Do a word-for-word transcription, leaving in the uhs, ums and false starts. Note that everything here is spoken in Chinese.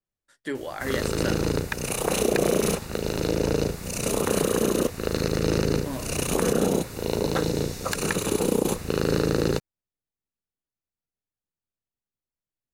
对我而言是这样。